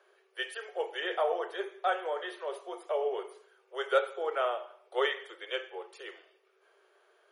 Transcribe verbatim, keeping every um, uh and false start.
The Team of the Year Award, Annual National Sports Awards, with that honor going to the netball team.